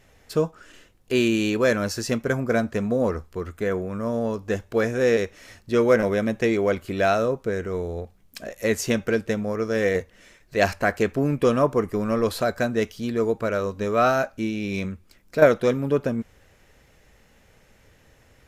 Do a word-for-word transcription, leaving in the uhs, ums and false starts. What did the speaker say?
eso. Y bueno, ese siempre es un gran temor, porque uno después de, yo bueno, obviamente vivo alquilado, pero es siempre el temor de, de hasta qué punto, ¿no? Porque uno lo sacan de aquí, luego para dónde va, y claro, todo el mundo también